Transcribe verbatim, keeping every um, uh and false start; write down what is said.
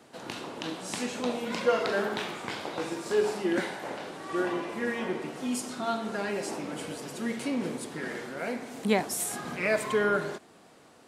The Sichuanese governor, as it says here, during the period of the East Han Dynasty, which was the Three Kingdoms period, right? Yes. After